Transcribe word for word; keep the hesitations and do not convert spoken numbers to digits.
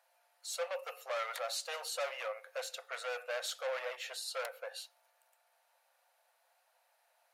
Some of the flows are still so young as to preserve their scoriaceous surface.